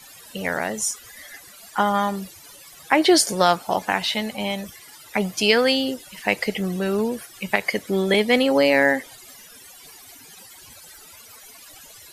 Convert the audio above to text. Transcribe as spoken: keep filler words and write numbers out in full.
eras. Um, I just love fall fashion, and ideally, if I could move, if I could live anywhere,